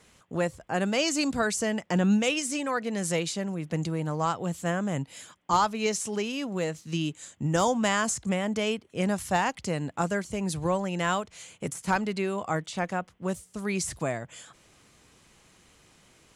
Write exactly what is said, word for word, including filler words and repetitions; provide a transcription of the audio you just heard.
with an amazing person, an amazing organization. We've been doing a lot with them, and obviously with the no mask mandate in effect and other things rolling out, it's time to do our checkup with Three Square.